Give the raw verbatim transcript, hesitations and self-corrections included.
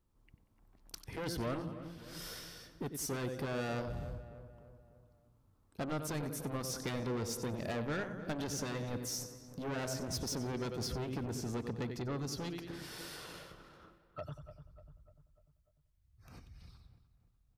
Here's one. It's like, uh, I'm not saying it's the most scandalous thing ever. I'm just saying it's, you're asking specifically about this week, and this is like a big deal this week.